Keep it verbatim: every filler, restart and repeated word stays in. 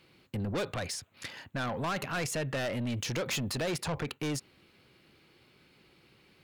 in the workplace. Now, like I said there in the introduction, today's topic is